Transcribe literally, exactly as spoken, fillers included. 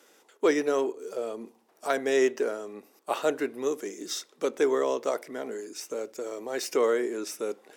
Well, you know, um, I made um, a hundred movies, but they were all documentaries. That uh, my story is that